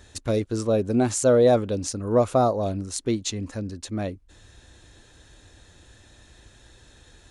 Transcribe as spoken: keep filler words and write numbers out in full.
These papers laid the necessary evidence and a rough outline of the speech he intended to make.